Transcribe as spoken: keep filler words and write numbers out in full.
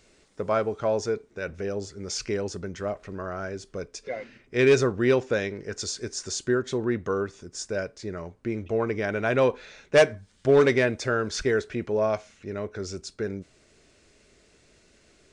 the Bible calls it, that veils and the scales have been dropped from our eyes, but God. It is a real thing. It's a, it's the spiritual rebirth. It's that, you know, being born again. And I know that born again term scares people off, you know, because it's been